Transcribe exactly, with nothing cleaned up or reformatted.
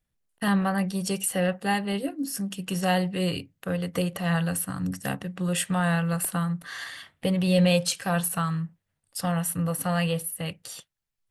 Sen bana giyecek sebepler veriyor musun ki güzel bir böyle date ayarlasan, güzel bir buluşma ayarlasan, beni bir yemeğe çıkarsan, sonrasında sana geçsek.